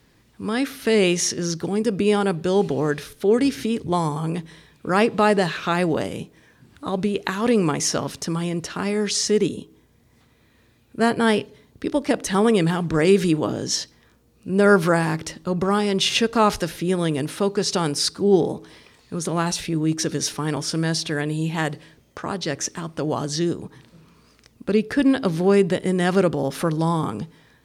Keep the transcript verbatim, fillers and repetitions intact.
My face is going to be on a billboard forty feet long, right by the highway. I'll be outing myself to my entire city. That night, people kept telling him how brave he was. Nerve-wracked, O'Brien shook off the feeling and focused on school. It was the last few weeks of his final semester, and he had projects out the wazoo. But he couldn't avoid the inevitable for long.